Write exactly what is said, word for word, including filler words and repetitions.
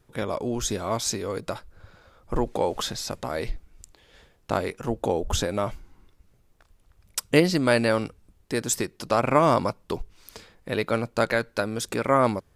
kokeilla uusia asioita rukouksessa tai, tai rukouksena. Ensimmäinen on tietysti tota raamattu, eli kannattaa käyttää myöskin raamattua